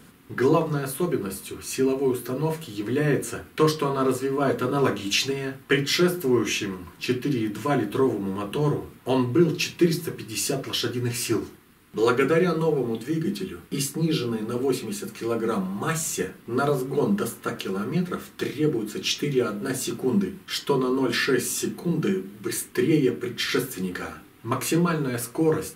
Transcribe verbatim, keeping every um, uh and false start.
Главной особенностью силовой установки является то, что она развивает аналогичные предшествующему четыре и два литровому мотору. Он был четыреста пятьдесят лошадиных сил. Благодаря новому двигателю и сниженной на восемьдесят килограмм массе на разгон до ста километров требуется четыре и одна секунды, что на ноль целых шесть десятых секунды быстрее предшественника. Максимальная скорость